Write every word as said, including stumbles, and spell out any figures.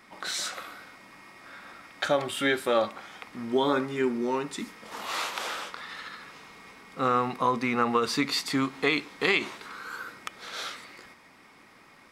Comes with a one year warranty. Um, Audi number six two eight eight.